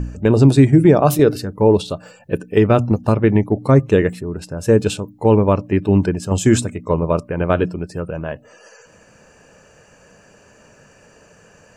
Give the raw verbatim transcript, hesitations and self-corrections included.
Meillä on semmoisia hyviä asioita siellä koulussa, että ei välttämättä tarvitse niinku kaikkea keksiä uudestaan. Ja se, että jos on kolme varttia tunti, niin se on syystäkin kolme varttia ne välitunnit sieltä ja näin.